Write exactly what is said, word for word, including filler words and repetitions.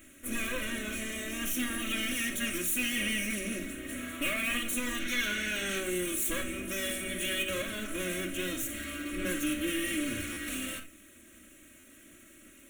Just meant to be.